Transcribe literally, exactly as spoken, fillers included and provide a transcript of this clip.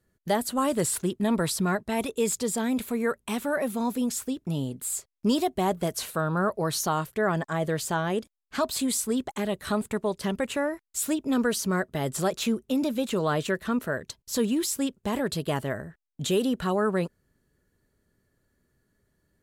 That's why the Sleep Number Smart Bed is designed for your ever-evolving sleep needs. Need a bed that's firmer or softer on either side? Helps you sleep at a comfortable temperature? Sleep Number Smart Beds let you individualize your comfort, so you sleep better together. J D Power rank